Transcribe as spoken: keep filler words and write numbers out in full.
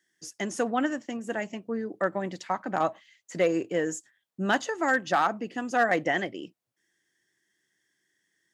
And so one of the things that I think we are going to talk about today is much of our job becomes our identity.